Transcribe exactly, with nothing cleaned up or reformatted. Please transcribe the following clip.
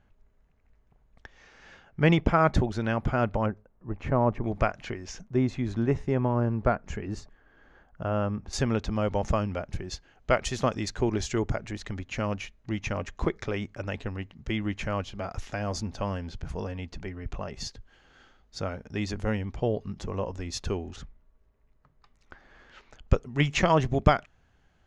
Many power tools are now powered by rechargeable batteries. These use lithium-ion batteries, um, similar to mobile phone batteries. Batteries like these cordless drill batteries can be charged, recharged quickly, and they can re be recharged about a thousand times before they need to be replaced. So these are very important to a lot of these tools. But rechargeable bat